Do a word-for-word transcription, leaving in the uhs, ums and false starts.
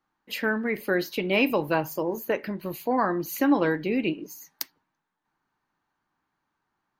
The term refers to naval vessels that can perform similar duties.